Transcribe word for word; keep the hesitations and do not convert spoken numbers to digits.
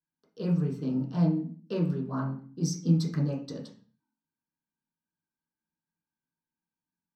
Everything and everyone is interconnected.